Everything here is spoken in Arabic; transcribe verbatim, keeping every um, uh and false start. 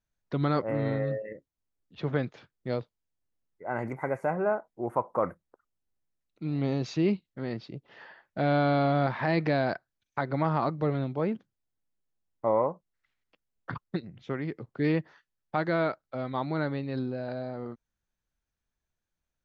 طب ما انا مم، آه شوف انت. يلا. انا هجيب حاجة سهلة وفكرت. ماشي ماشي. أه حاجة حجمها أكبر من الموبايل. اه. سوري، أوكي. حاجة آه، معمولة من